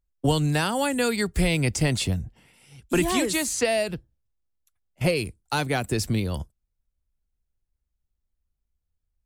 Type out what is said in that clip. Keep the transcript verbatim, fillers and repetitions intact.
well, now I know you're paying attention. But yes. if you just said, hey, I've got this meal.